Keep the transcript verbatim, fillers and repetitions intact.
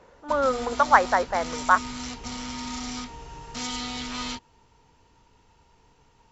มึงมึงต้องไว้ใจแฟนมึงปะ